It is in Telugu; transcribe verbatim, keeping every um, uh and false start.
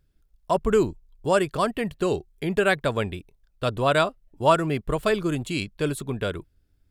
అప్పుడు వారి కాంటెంట్ తో ఇంటరాక్ట్ అవ్వండి, తద్వారా వారు మీ ప్రొఫైల్ గురించి తెలుసుకుంటారు.